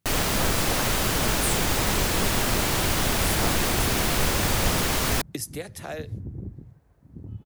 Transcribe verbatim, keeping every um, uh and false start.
Ist der Teil